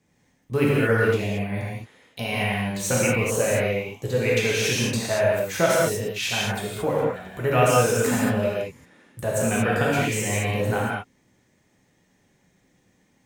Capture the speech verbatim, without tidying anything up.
I believe early January, and some people say the W H O shouldn't have trusted China's report, but it also is kind of like that's a member country saying it's not